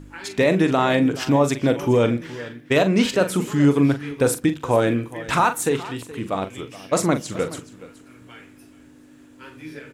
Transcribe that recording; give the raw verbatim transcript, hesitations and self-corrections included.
Dandelion-Schnorr-Signaturen werden nicht dazu führen, dass Bitcoin tatsächlich privat wird. Was meinst du dazu?